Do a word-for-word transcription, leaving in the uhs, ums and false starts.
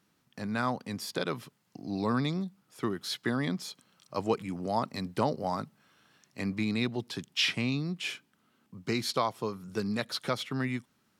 And now instead of learning through experience of what you want and don't want and being able to change based off of the next customer you